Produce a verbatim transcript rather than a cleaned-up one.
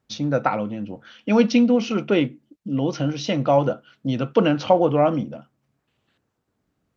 新的大楼建筑，因为京都是对楼层是限高的，你的不能超过多少米的。